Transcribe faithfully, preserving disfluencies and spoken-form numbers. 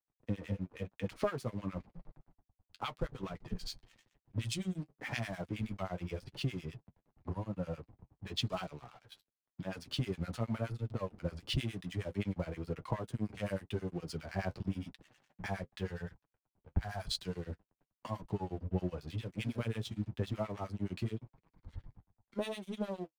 And, and, and at first, I want to, I'll prep it like this. Did you have anybody as a kid growing up that you idolized? And as a kid, not talking about as an adult, but as a kid, did you have anybody? Was it a cartoon character? Was it an athlete, actor, pastor, uncle? What was it? Did you have anybody that you that you idolized when you were a kid? Man, you know,